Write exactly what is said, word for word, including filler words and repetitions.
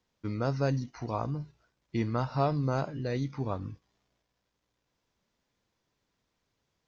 de Mavalipuram et Mahamalaipuram.